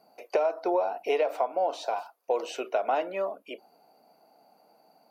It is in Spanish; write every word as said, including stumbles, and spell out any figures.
La estatua era famosa por su tamaño y